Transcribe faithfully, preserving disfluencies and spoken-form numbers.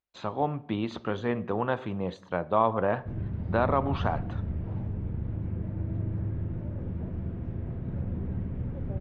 El segon pis presenta una finestra d'obra d'arrebossat.